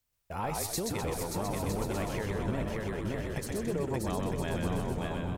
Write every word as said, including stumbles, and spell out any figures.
I still get overwhelmed more than I care to admit. I still get overwhelmed when